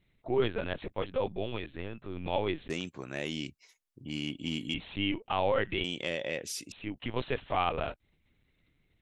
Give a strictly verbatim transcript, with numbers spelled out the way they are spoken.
coisa, né? Você pode dar o bom exemplo e o mau exemplo, né? E, e, e, e se a ordem, é, é, se, se o que você fala